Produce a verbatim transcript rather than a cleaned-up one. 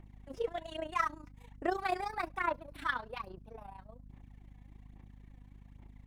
ที่วันนี้หรือยังรู้ไหมเรื่องนั้นกลายเป็นข่าวใหญ่ไปแล้ว